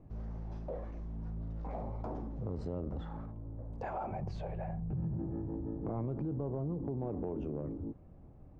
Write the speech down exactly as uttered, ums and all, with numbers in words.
Özeldir. Devam et, söyle. Rahmetli babanın kumar borcu vardı.